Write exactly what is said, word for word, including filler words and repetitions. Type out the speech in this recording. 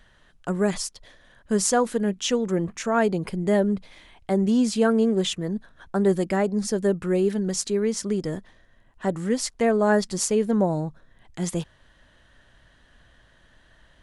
Arrest, herself and her children tried and condemned, and these young Englishmen, under the guidance of their brave and mysterious leader, had risked their lives to save them all, as they